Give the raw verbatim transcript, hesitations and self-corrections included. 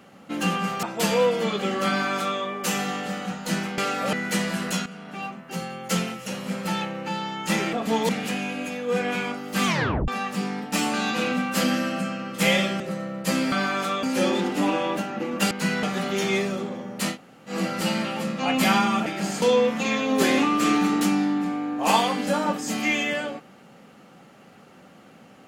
Hold around. Hold me where I feel. Can I so long of the deal? I gotta hold you in arms of steel.